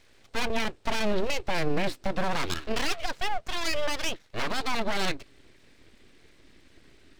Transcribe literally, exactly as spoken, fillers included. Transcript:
España transmite en este programa Radio Centro en Madrid, La Voz del Guadalquivir.